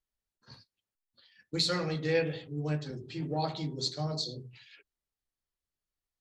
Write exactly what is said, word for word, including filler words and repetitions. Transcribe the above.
We certainly did. We went to Pewaukee, Wisconsin,